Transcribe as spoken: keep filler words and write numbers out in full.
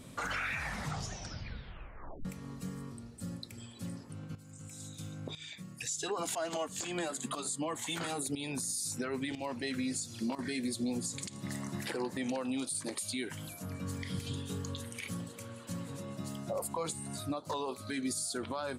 I still want to find more females, because more females means there will be more babies. More babies means there will be more newts next year. Of course, not all of the babies survive.